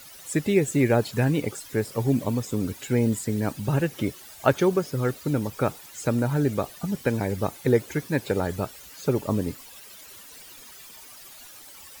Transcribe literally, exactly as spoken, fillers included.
City ꯑꯁꯤ Rajdhani express ꯑꯍꯨꯝ ꯑꯃꯁꯨꯡ ꯇ꯭ꯔꯦꯟꯁꯤꯡꯅ ꯚꯥꯔꯠꯀꯤ ꯑꯆꯧꯕ ꯁꯍꯔ ꯄꯨꯝꯅꯃꯛꯀ ꯁꯝꯅꯍꯜꯂꯤꯕ ꯑꯃꯠꯇ ꯉꯥꯏꯔꯕ ꯏꯂꯦꯛꯇ꯭ꯔꯤꯛꯅ ꯆꯂꯥꯏꯕ ꯁꯔꯨꯛ ꯑꯃꯅꯤ꯫